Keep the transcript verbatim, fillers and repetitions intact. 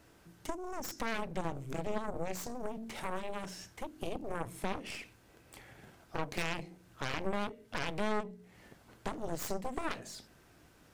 Didn't this guy do a video recently telling us to eat more fish? Okay, I admit I did, but listen to this.